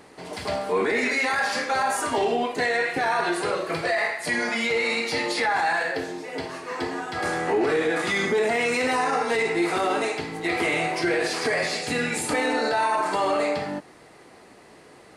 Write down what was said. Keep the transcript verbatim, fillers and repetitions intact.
Well, maybe I should buy some old tab collars. Welcome back to the age of jive. Where have you been hanging out lately, honey? You can't dress trashy till you spend a lot of money.